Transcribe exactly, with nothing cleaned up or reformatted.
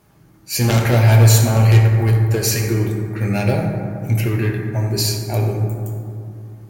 Sinatra had a small hit with the single "Granada", included on this album.